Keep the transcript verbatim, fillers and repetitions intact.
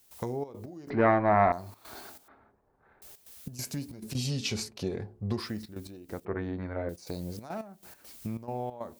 Вот, будет ли она действительно физически душить людей, которые ей не нравятся, я не знаю. Но